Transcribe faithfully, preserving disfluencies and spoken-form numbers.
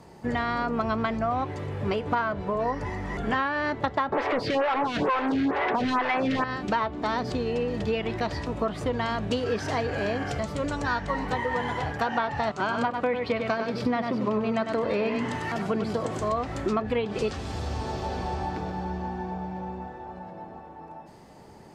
Na mga manok, may pabo, na patapos kasi ang akong pangalay na bata, si Jerica Sucorso na B S I S. So nang akong kaduwa na kabata, uh, ma-first year college na subong ni na tuig, bunso ko, mag-grade eight.